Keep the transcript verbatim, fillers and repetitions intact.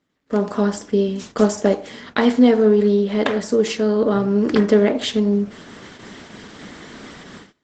from cosplay, cause like I've never really had a social um interaction